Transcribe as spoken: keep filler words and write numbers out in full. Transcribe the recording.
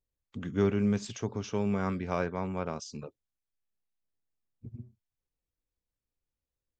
Gö- Görülmesi çok hoş olmayan bir hayvan var aslında.